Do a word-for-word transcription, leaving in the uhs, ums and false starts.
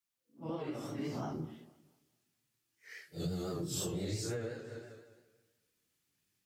Som